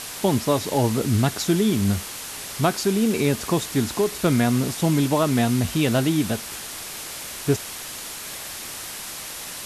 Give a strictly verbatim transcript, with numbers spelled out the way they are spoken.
sponsras av Maxolin. Maxolin är ett kosttillskott för män som vill vara män hela livet.